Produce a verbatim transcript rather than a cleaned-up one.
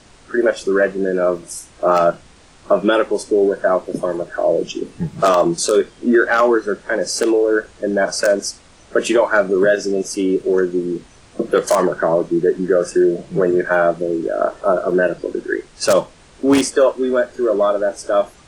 pretty much the regimen of uh, of medical school without the pharmacology. Mm-hmm. Um, so your hours are kind of similar in that sense, but you don't have the residency or the the pharmacology that you go through when you have a uh, a medical degree. So we still we went through a lot of that stuff.